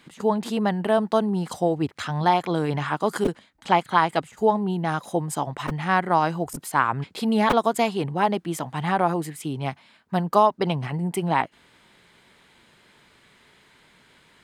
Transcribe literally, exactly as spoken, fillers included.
ช่วงที่มันเริ่มต้นมีโควิดครั้งแรกเลยนะคะก็คือคล้ายๆกับช่วงมีนาคมสองพันห้าร้อยหกสิบสามทีเนี้ยเราก็จะเห็นว่าในปีสองพันห้าร้อยหกสิบสี่เนี่ยมันก็เป็นอย่างนั้นจริงๆแหละ